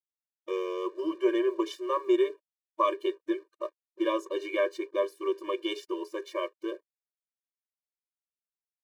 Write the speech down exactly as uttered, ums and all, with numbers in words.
Ee, bu dönemin başından beri fark ettim. Biraz acı gerçekler suratıma geç de olsa çarptı.